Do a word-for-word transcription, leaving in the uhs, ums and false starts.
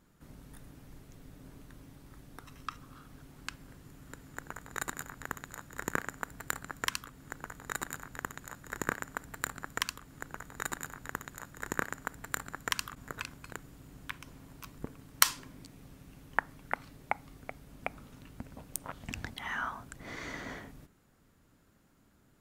Now,